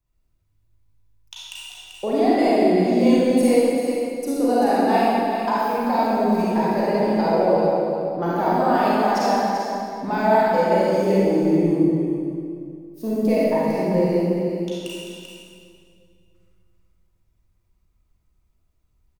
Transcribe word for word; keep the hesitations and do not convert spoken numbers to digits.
Onye meriri ihe nrite two thousand nine Africa Movie Academy Award maka nwaanyị kacha mara eme ihe onyonyo? Funke Akindele.